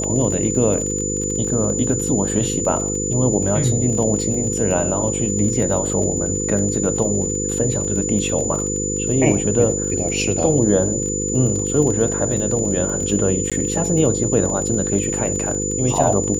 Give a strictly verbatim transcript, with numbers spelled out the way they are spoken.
朋友的一个一个一个自我学习吧，因为我们要亲近动物、亲近自然，然后去理解到说我们跟这个动物分享这个地球嘛，所以我觉得动物园，嗯，所以我觉得台北的动物园很值得一去。下次你有机会的话，真的可以去看一看，因为价格不